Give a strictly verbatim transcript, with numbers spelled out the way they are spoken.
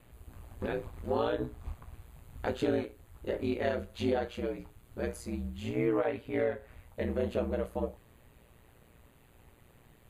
Then one, actually, yeah, E, F, G actually. Let's see, G right here, and eventually I'm gonna fall.